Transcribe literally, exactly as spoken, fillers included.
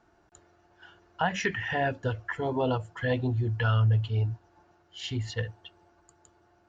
"I should have the trouble of dragging you down again," she said.